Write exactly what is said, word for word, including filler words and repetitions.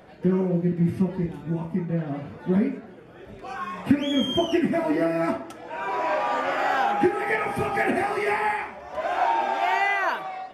they're all gonna be fucking walking down, right? Can I get a fucking hell yeah? Can I get a fucking hell yeah?